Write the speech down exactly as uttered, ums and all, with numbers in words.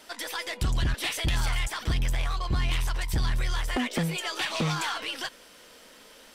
Just like the dude when I'm dressing up. Shout out to Blake cause they humble my ass up until I realize that I just need a level up.